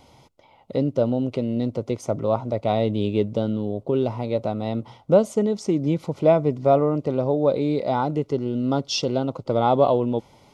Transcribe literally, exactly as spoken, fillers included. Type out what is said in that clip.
انت ممكن ان انت تكسب لوحدك عادي جدا وكل حاجة تمام. بس نفسي يضيفوا في لعبة فالورانت اللي هو ايه، اعادة الماتش اللي انا كنت بلعبها او المب...